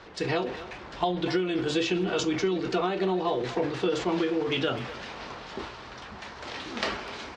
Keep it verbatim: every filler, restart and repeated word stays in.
To help hold the drill in position as we drill the diagonal hole from the first one we've already done.